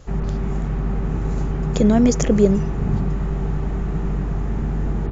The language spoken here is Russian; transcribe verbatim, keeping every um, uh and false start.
кино мистер бин